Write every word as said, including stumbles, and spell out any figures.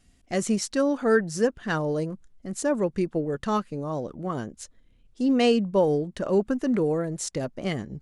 As he still heard Zip howling, and several people were talking all at once, he made bold to open the door and step in.